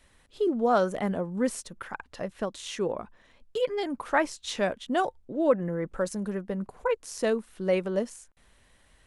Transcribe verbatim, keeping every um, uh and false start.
He was an aristocrat, I felt sure. Eton in Christ Church, no ordinary person could have been quite so flavourless.